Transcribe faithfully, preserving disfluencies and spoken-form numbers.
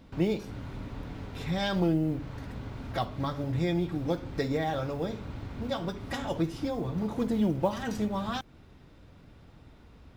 นี่แค่มึงกลับมากรุงเทพนี่กูก็จะแย่แล้วนะเว้ยมึงอยากไปก้าวไปเที่ยวอ่ะมึงควรจะอยู่บ้านสิวะ